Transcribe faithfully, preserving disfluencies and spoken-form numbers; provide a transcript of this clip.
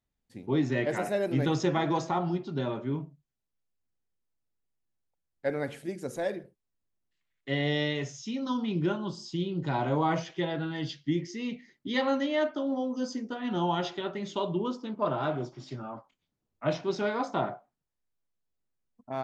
Sim. Pois é, Essa cara. série é do Então você vai Netflix? gostar muito dela, viu? É no Netflix, a série? É, se não me engano, sim, cara. Eu acho que ela é da Netflix e, e ela nem é tão longa assim também, não. Acho que ela tem só duas temporadas, por sinal. Acho que você vai gostar.